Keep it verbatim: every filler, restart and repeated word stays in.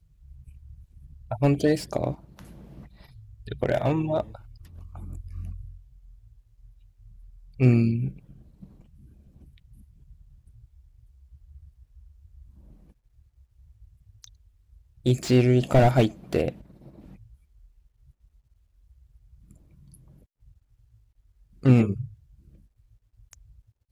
あ、本当ですか？で、これあんま、うん、一塁から入って、うん。